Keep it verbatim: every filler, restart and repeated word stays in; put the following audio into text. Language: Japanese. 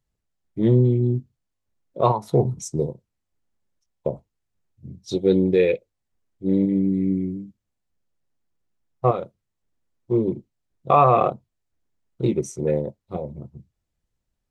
うーん。ああ、そうなんですね。あ、自分で。うーん。はい。うん。ああ、いいですね。はいはい。